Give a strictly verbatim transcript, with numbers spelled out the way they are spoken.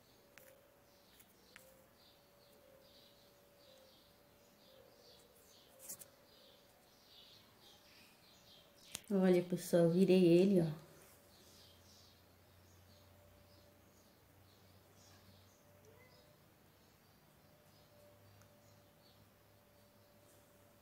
Olha, pessoal, virei ele, ó.